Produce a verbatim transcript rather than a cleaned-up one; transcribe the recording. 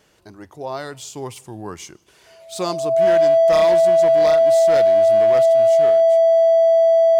and required source for worship. Psalms appeared in thousands of Latin settings in the Western Church.